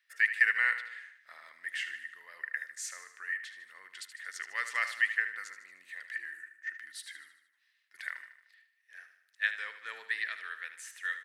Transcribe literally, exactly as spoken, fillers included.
fake Kitimat. Uh, make sure you go out and celebrate. You know, just because it was last weekend doesn't mean you can't pay your tributes to the town. Yeah, and there, there will be other events throughout